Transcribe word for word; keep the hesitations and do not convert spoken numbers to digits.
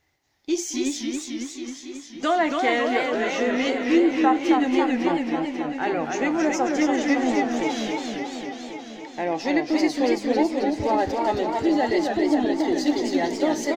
Ici, dans laquelle je mets une partie de mon ruban. Alors, je vais vous la sortir et je vais vous montrer. Alors, je vais les poser sur les bureaux pour pouvoir être quand même plus à l'aise pour vous montrer ce qu'il y a dans cette